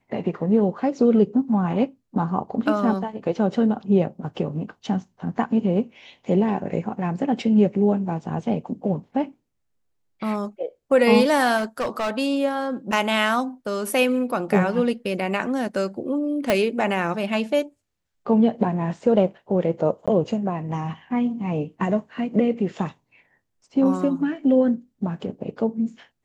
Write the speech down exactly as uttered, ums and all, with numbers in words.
Tại vì có nhiều khách du lịch nước ngoài ấy mà họ cũng thích tham Ờ. gia những cái trò chơi mạo hiểm và kiểu những trò sáng tạo như thế. Thế là ở đấy họ làm rất là chuyên nghiệp luôn và giá rẻ cũng ổn phết. Ờ. Hồi Ờ, đấy là cậu có đi ờ, Bà Nà không? Tớ xem quảng cáo du ủa, lịch về Đà Nẵng là tớ cũng thấy Bà Nà có vẻ hay phết. công nhận Bà Nà siêu đẹp. Hồi đấy tớ ở trên Bà Nà hai ngày, à đâu, hai đêm thì phải. Siêu siêu Ờ. mát luôn. Mà kiểu cái công